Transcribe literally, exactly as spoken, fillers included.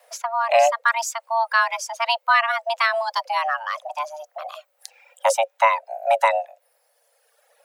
vuodessa, e- parissa kuukaudessa. Se riippuu aina vähän, mitä muuta työn alla, että miten se sitten menee. Ja sitten, miten